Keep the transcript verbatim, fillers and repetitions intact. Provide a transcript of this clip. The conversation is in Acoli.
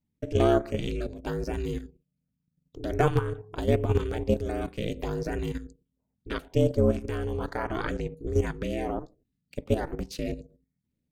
loyo ki i lobo Tanzania. Dodoma aye boma madit loyo ki i Tanzania, dok tye ki weg dano makato alip mia abiro ki pyera abicel.